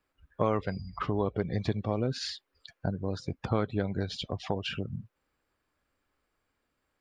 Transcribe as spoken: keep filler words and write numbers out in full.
Irwin grew up in Indianapolis and was the third youngest of four children.